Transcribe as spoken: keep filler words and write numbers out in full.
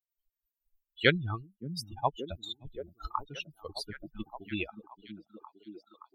Pjöngjang ist die Hauptstadt der Demokratischen Volksrepublik Korea.